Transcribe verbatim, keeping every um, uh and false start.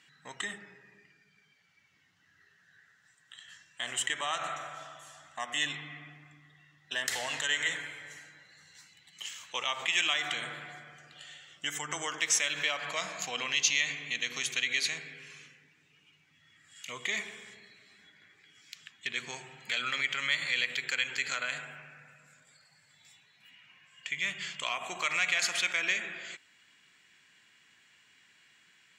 Okay. And उसके बाद आप ये लैंप ऑन करेंगे और आपकी जो लाइट है ये फोटोवोल्टिक सेल पे आपका फॉल होनी चाहिए। ये देखो इस तरीके से, ओके। ये देखो गैल्वेनोमीटर में इलेक्ट्रिक करंट दिखा रहा है, ठीक है। तो आपको करना क्या है, सबसे पहले